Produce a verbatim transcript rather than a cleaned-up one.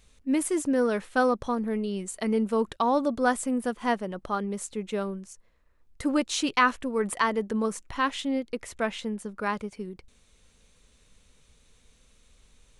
Missus Miller fell upon her knees and invoked all the blessings of heaven upon Mister Jones, to which she afterwards added the most passionate expressions of gratitude.